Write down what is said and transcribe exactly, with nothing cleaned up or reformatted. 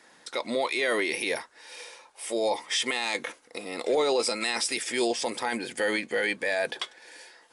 It's got more area here for schmag, and oil is a nasty fuel. Sometimes it's very, very bad.